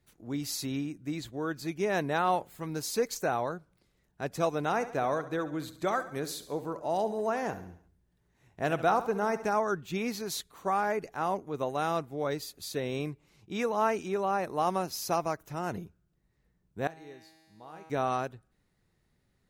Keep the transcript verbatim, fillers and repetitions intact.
we see these words again. Now, from the sixth hour until the ninth hour, there was darkness over all the land. And about the ninth hour, Jesus cried out with a loud voice, saying, Eli, Eli, lama sabachthani. That is, my God,